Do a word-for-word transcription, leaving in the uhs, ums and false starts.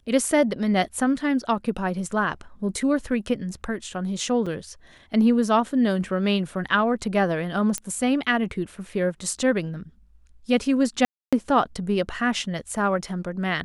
It is said that Manette sometimes occupied his lap, while two or three kittens perched on his shoulders, and he was often known to remain for an hour together in almost the same attitude for fear of disturbing them. Yet he was generally thought to be a passionate, sour-tempered man.